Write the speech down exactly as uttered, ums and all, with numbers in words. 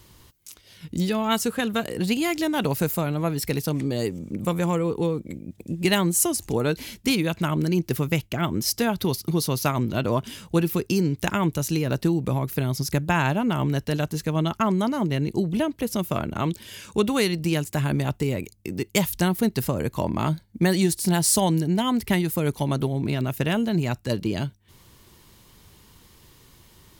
Ja, alltså själva reglerna då för förarna, vad vi ska liksom, vad vi har att, att gränsa oss på då, det är ju att namnen inte får väcka anstöt hos, hos oss andra då, och det får inte antas leda till obehag för den som ska bära namnet, eller att det ska vara någon annan anledning olämpligt som förnamn. Och då är det dels det här med att det efternamn får inte förekomma, men just sådana här son-namn kan ju förekomma då om ena föräldern heter det.